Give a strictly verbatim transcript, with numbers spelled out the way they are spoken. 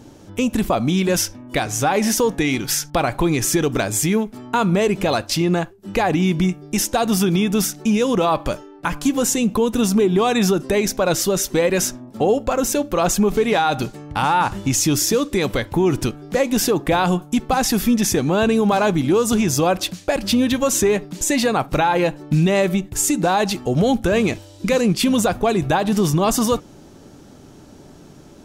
Entre famílias, casais e solteiros, para conhecer o Brasil, América Latina, Caribe, Estados Unidos e Europa. Aqui você encontra os melhores hotéis para suas férias ou para o seu próximo feriado. Ah, e se o seu tempo é curto, pegue o seu carro e passe o fim de semana em um maravilhoso resort pertinho de você, seja na praia, neve, cidade ou montanha. Garantimos a qualidade dos nossos hotéis.